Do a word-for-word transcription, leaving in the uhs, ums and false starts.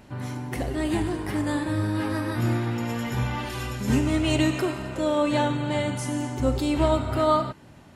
輝くなら夢見ることをやめず時をこう